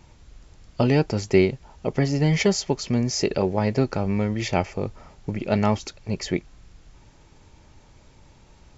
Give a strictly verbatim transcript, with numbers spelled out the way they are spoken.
earlier Thursday a presidential spokesman said a wider government reshuffle would be announced next week